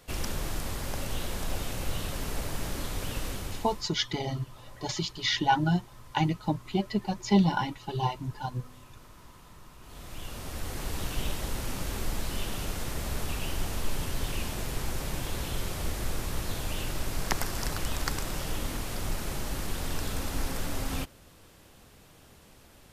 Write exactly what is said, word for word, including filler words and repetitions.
Vorzustellen, dass sich die Schlange eine komplette Gazelle einverleiben kann.